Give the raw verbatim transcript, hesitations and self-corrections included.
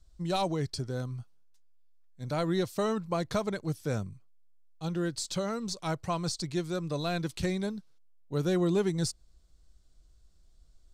Yahweh to them, and I reaffirmed my covenant with them. Under its terms, I promised to give them the land of Canaan, where they were living as